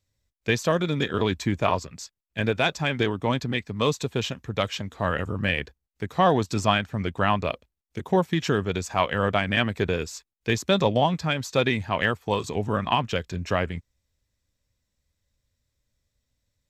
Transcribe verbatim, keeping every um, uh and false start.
They started in the early two thousands, and at that time they were going to make the most efficient production car ever made. The car was designed from the ground up. The core feature of it is how aerodynamic it is. They spent a long time studying how air flows over an object and driving